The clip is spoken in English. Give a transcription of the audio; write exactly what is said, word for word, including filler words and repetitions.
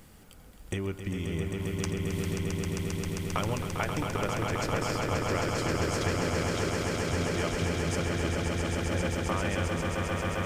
It would be. I want. I think the best way to express my gratitude is taking advantage of the opportunities that I am.